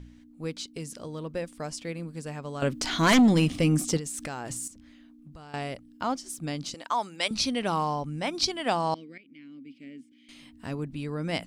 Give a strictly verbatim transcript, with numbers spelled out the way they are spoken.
which is a little bit frustrating because I have a lot of timely things to discuss. But I'll just mention it. I'll mention it all, mention it all right now because I would be remiss.